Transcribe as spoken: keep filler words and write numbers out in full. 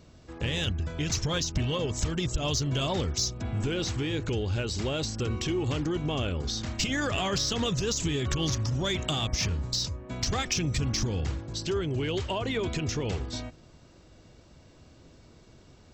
and it's priced below thirty thousand dollars. This vehicle has less than two hundred miles. Here are some of this vehicle's great options: traction control, steering wheel audio controls,